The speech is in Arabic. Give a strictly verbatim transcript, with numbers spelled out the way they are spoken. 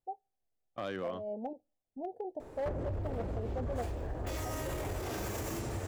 ايوه. آه، ممكن ممكن تختار شركة من الشركات دي.